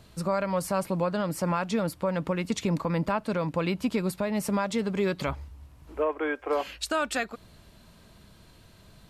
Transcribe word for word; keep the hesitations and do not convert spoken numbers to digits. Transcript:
Razgovaramo sa Slobodanom Samardžijom, spoljnopolitičkim komentatorom politike. Gospodine Samardžije, dobro jutro. Dobro jutro. Šta očekujete?